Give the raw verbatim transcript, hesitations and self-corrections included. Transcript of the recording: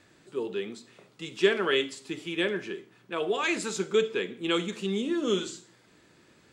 buildings degenerates to heat energy. Now, why is this a good thing? You know, you can use